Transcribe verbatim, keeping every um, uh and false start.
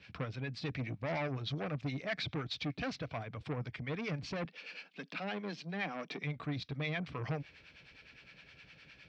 President Zippy Duvall was one of the experts to testify before the committee and said the time is now to increase demand for home